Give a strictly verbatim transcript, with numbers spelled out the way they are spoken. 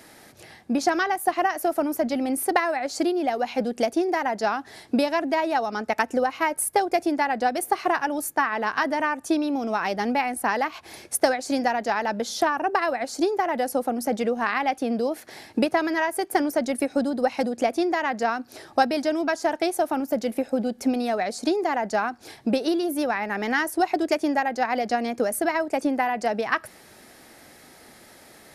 بشمال الصحراء سوف نسجل من سبعة وعشرين إلى واحد وثلاثين درجة، بغرداية ومنطقة الواحات ستة وثلاثين درجة، بالصحراء الوسطى على أدرار تيميمون وأيضا بعين صالح ستة وعشرين درجة، على بشار أربعة وعشرين درجة سوف نسجلها على تندوف، بتمن راست سنسجل في حدود واحد وثلاثين درجة، وبالجنوب الشرقي سوف نسجل في حدود ثمانية وعشرين درجة، بإليزي وعين مناس واحد وثلاثين درجة على جانيت وسبعة وثلاثين درجة بأقصى